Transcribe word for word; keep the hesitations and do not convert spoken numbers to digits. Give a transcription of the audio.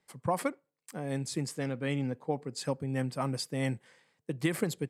for profit. And since then, I've been in the corporates helping them to understand the difference between